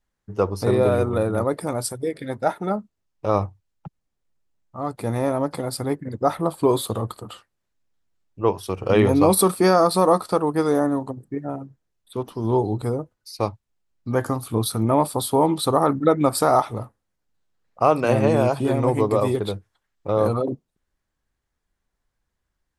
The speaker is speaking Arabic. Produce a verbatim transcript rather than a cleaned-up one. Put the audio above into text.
ده ابو هي سمبل ال- و... الأماكن الأثرية كانت أحلى. اه. اه، كان هي الأماكن الأثرية كانت أحلى في الأقصر أكتر. الاقصر، ايوه لأن صح. الأقصر فيها آثار أكتر وكده يعني، وكان فيها صوت وضوء وكده. صح. ده كان في الأقصر، إنما في أسوان بصراحة البلد نفسها أحلى. اه، ان هي يعني اهل فيها النوبة أماكن بقى كتير. وكده. اه. غير